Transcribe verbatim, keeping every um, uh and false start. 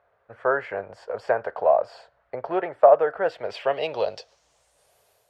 versions of Santa Claus, including Father Christmas from England.